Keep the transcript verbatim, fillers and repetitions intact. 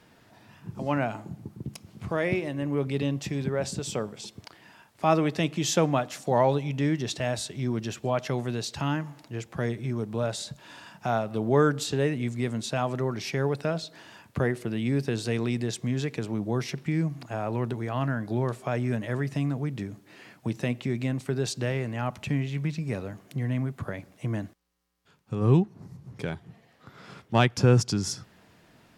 I want to pray, and then we'll get into the rest of the service. Father, we thank you so much for all that you do. Just ask that you would just watch over this time. Just pray that you would bless uh, the words today that you've given Salvador to share with us. Pray for the youth as they lead this music, as we worship you. Uh, Lord, that we honor and glorify you in everything that we do. We thank you again for this day and the opportunity to be together. In your name we pray. Amen. Hello? Okay. Mic test is